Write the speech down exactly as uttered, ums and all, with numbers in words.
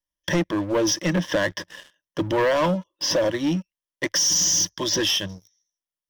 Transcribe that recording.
paper was in effect the Borel-Sari exposition.